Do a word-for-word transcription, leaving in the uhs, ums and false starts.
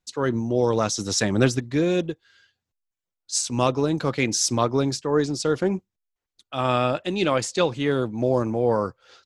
story more or less is the same. And there's the good smuggling, cocaine smuggling stories in surfing. Uh, and, you know, I still hear more and more